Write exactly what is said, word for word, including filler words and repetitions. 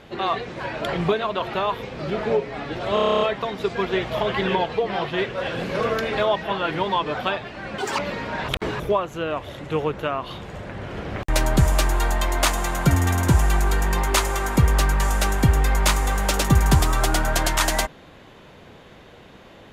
Ah, une bonne heure de retard, du coup on a le temps de se poser tranquillement pour manger et on va prendre l'avion dans à peu près trois heures de retard.